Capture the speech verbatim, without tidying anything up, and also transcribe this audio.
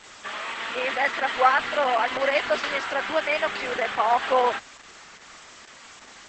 e destra quattro, al muretto, sinistra due meno, chiude poco.